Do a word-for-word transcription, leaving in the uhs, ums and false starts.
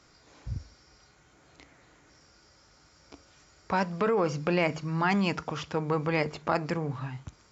подбрось блядь монетку чтобы блядь подруга